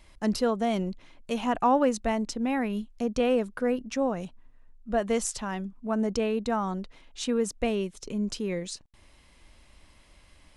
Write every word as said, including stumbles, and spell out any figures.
Until then, it had always been to Mary a day of great joy. But this time, when the day dawned, she was bathed in tears.